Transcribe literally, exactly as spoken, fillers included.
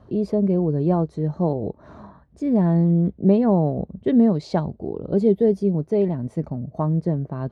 医生给我的药之后，竟然没有就没有效果了，而且最近我这一两次恐慌症发